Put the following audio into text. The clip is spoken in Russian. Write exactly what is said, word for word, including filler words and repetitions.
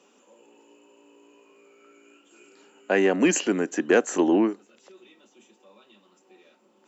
а я мысленно тебя целую